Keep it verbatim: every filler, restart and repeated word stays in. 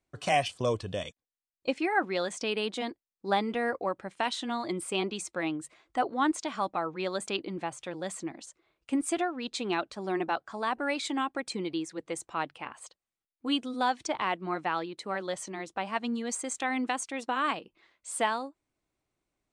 or cash flow today. If you're a real estate agent, lender, or professional in Sandy Springs that wants to help our real estate investor listeners, consider reaching out to learn about collaboration opportunities with this podcast. We'd love to add more value to our listeners by having you assist our investors buy, sell,